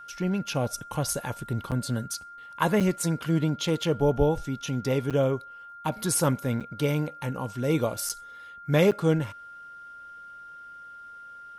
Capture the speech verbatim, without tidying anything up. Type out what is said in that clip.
streaming charts across the African continent. Other hits including Cheche Bobo featuring Davido, Up to Something, Gang and Of Lagos. Mayakun